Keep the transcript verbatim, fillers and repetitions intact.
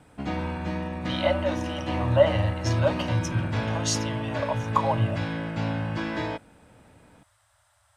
The endothelial layer is located in the posterior of the cornea.